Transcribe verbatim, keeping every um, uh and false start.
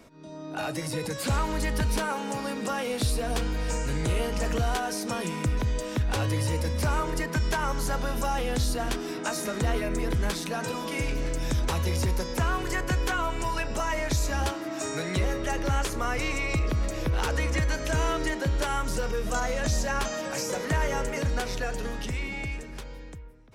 А ты где-то там, где-то там улыбаешься, но не для глаз моих. А ты где-то там, где-то там забываешься, оставляя мир наш для других. А ты где-то там, где-то там улыбаешься, но не для глаз моих. А ты где-то там, где-то там забываешься, оставляя мир наш для других.